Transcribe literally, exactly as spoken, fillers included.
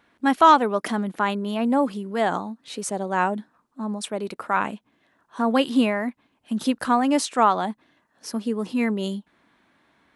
"My father will come and find me, I know he will," she said aloud, almost ready to cry. "I'll wait here and keep calling Estralla so he will hear me."